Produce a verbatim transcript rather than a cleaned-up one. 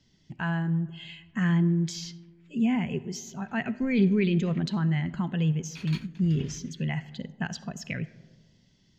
Um, and yeah, it was, I, I really, really enjoyed my time there. I can't believe it's been years since we left. That's quite scary.